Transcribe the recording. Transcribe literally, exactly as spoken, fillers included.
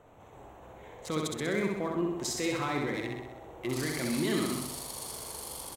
So it's very important to stay hydrated and drink a minimum